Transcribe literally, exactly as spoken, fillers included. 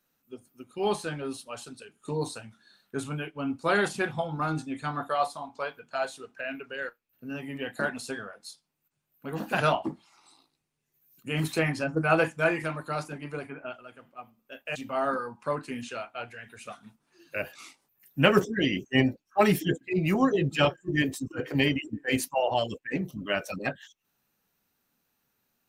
the, the coolest thing is, well, I shouldn't say the coolest thing, is when it, when players hit home runs and you come across home plate, they pass you a Panda Bear, and then they give you a carton of cigarettes. Like, what the hell? Games change, and now, they, now you come across, they give you like a, a like a, a edgy bar or a protein shot, a drink or something. Uh, number three, in twenty fifteen, you were inducted into the Canadian Baseball Hall of Fame. Congrats on that.